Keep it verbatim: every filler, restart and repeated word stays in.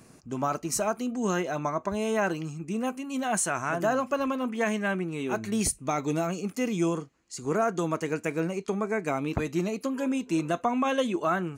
Dumarating sa ating buhay ang mga pangyayaring hindi natin inaasahan. Madalang pa naman ang biyahe namin ngayon. At least bago na ang interior, sigurado matagal-tagal na itong magagamit. Pwede na itong gamitin na pangmalayuan.